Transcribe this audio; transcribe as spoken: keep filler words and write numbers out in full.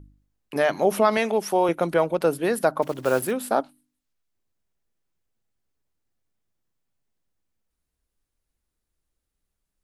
né? O Flamengo foi campeão quantas vezes da Copa do Brasil, sabe?